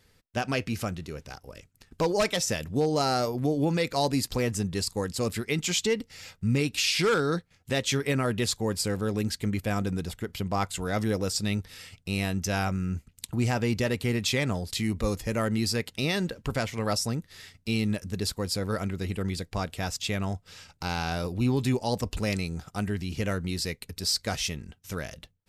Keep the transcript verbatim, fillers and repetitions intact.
That might be fun to do it that way. But like I said, we'll, uh, we'll we'll make all these plans in Discord. So if you're interested, make sure that you're in our Discord server. Links can be found in the description box wherever you're listening. And um, we have a dedicated channel to both Hit Our Music and professional wrestling in the Discord server under the Hit Our Music podcast channel. Uh, we will do all the planning under the Hit Our Music discussion thread.